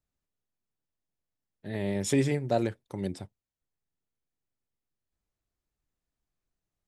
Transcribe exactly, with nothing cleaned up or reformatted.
Eh, sí, sí, dale, comienza.